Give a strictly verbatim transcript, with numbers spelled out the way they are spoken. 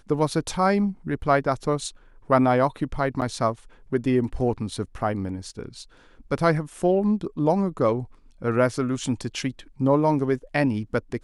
"There was a time," replied Athos, "when I occupied myself with the importance of prime ministers, but I have formed long ago a resolution to treat no longer with any but the